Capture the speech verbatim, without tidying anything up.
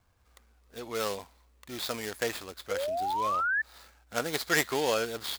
it will do some of your facial expressions as well. And I think it's pretty cool. It's